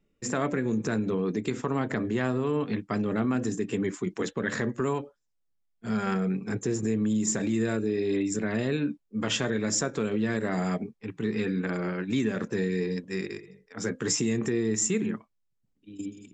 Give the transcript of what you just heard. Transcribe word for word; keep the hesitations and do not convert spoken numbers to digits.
Estaba preguntando, ¿de qué forma ha cambiado el panorama desde que me fui? Pues, por ejemplo, ah, antes de mi salida de Israel, Bashar el-Assad todavía era el, pre- el, ah, líder de, de- o sea, el presidente sirio. Y